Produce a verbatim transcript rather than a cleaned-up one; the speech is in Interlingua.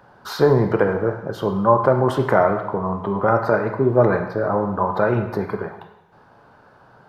Semibreve es un nota musical con un durata equivalente a un nota integre.